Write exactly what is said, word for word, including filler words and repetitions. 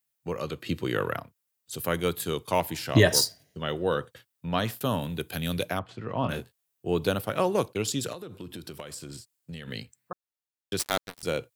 what other people you're around. So if I go to a coffee shop yes. or to my work, my phone, depending on the apps that are on it, will identify, oh, look, there's these other Bluetooth devices near me. It just happens that